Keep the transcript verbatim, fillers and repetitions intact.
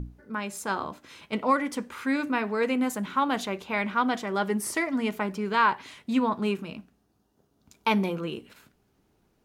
myself in order to prove my worthiness and how much I care and how much I love. And certainly if I do that, you won't leave me. And they leave.